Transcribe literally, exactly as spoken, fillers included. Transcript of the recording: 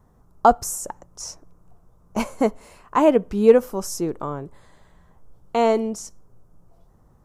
upset. I had a beautiful suit on, and